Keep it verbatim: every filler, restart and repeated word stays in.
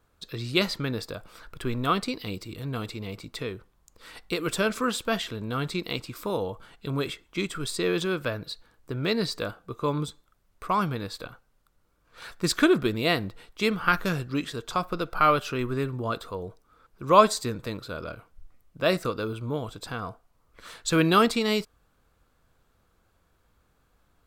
as Yes Minister between nineteen eighty and nineteen eighty-two. It returned for a special in nineteen eighty-four, in which, due to a series of events, the Minister becomes Prime Minister. This could have been the end. Jim Hacker had reached the top of the power tree within Whitehall. The writers didn't think so, though. They thought there was more to tell. So in nineteen eighty,